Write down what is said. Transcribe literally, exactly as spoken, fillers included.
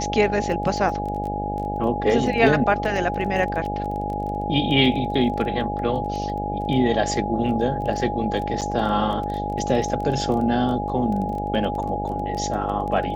izquierda es el pasado. Okay, esa sería entiendo. La parte de la primera carta. Y, y, y, y por ejemplo, y de la segunda, la segunda que está, está esta persona con, bueno, como con esa varita